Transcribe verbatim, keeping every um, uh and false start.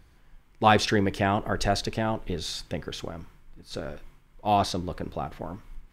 live stream account, our test account, is Thinkorswim. It's a awesome looking platform.